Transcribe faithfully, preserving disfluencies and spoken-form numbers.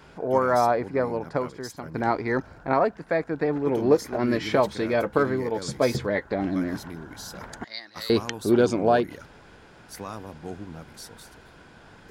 or uh, if you got a little toaster or something out here. And I like the fact that they have a little lip on this shelf, so you got a perfect little spice rack down in there. And hey, who doesn't like